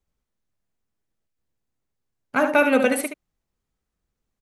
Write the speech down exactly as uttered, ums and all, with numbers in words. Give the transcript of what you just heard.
Ay, Pablo, parece que